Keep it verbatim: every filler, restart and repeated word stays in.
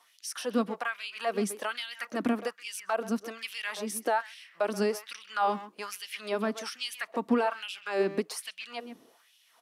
skrzydła po prawej i lewej stronie, ale tak naprawdę jest bardzo w tym niewyrazista, bardzo jest trudno ją zdefiniować, już nie jest tak popularna, żeby być stabilnie